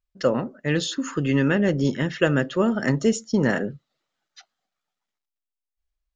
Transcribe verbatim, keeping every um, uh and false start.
temps, elle souffre d'une maladie inflammatoire intestinale.